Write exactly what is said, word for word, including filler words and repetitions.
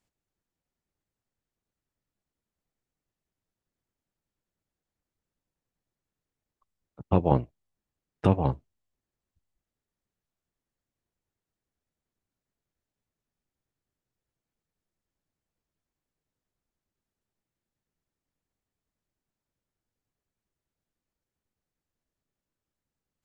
طبعا. طبعا.